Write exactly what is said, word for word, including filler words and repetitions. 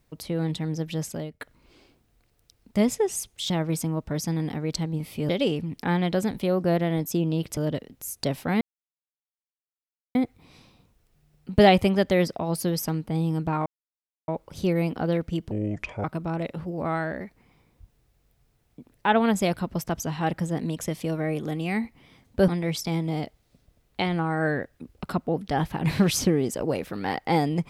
too, in terms of just like, this is every single person, and every time you feel shitty and it doesn't feel good and it's unique to that it's different. But I think that there's also something about hearing other people talk about it who are, I don't want to say a couple steps ahead because it makes it feel very linear, but understand it and are a couple of death anniversaries away from it. And